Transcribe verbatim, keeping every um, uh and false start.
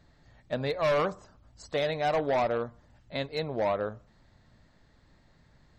And the earth, standing out of water and in water,